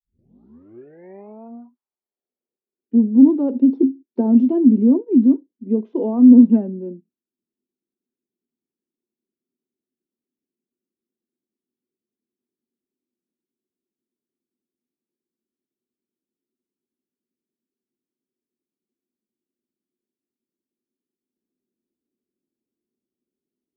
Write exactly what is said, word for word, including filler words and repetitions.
Bu bunu da peki daha önceden biliyor muydun? Yoksa o an mı öğrendin?